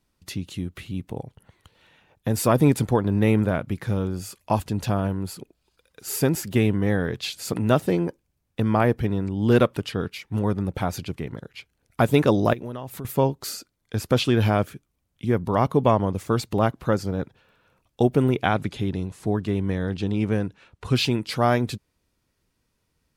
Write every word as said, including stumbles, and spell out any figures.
T Q people. And so I think it's important to name that, because oftentimes since gay marriage, so nothing, in my opinion, lit up the church more than the passage of gay marriage. I think a light went off for folks, especially to have, you have Barack Obama, the first black president, openly advocating for gay marriage and even pushing, trying to